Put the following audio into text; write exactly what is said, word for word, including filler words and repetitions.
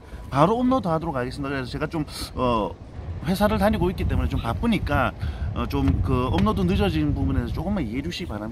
바로 업로드 하도록 하겠습니다. 그래서 제가 좀 어, 회사를 다니고 있기 때문에 좀 바쁘니까 어, 좀 그 업로드 늦어진 부분에서 조금만 이해해 주시기 바랍니다.